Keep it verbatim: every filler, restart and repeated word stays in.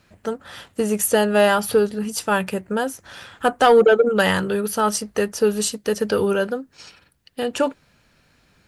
yaptım. Fiziksel veya sözlü hiç fark etmez. Hatta uğradım da yani duygusal şiddet, sözlü şiddete de uğradım. Yani çok